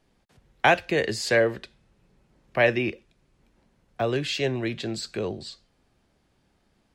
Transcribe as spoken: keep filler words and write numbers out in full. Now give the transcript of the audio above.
Attica is served by the Aleutian Region Schools.